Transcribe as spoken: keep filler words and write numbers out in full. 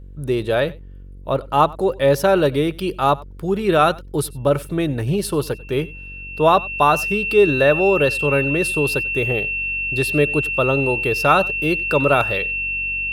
दे जाए और आपको ऐसा लगे कि आप पूरी रात उस बर्फ़ में नहीं सो सकते, तो आप पास ही के लेवो रेस्टोरेंट में सो सकते हैं, जिसमें कुछ पलंगों के साथ एक कमरा है।